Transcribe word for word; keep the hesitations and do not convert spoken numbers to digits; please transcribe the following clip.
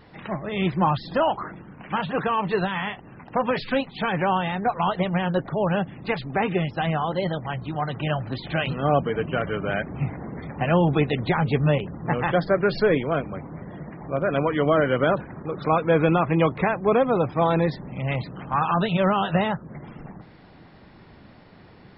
Oh, here's my stock. Must look after that. Proper street trader I am, not like them round the corner. Just beggars they are. They're the ones you want to get off the street. I'll be the judge of that. And I'll be the judge of me. We'll just have to see, won't we? Well, I don't know what you're worried about. Looks like there's enough in your cap, whatever the fine is. Yes, I, I think you're right there.